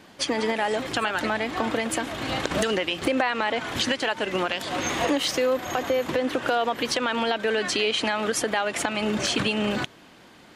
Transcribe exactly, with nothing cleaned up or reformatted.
Cine generală? Cea mai mare. Mare, concurența. De unde vii? Din Baia Mare. Și de ce la Târgu Mureș? Nu știu, poate pentru că mă pricep mai mult la biologie și n-am vrut să dau examen și din